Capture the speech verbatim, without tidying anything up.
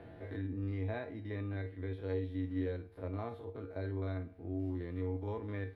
النهائي ديالنا كيفاش غيجي ديال تناسق الالوان ويعني وغورميت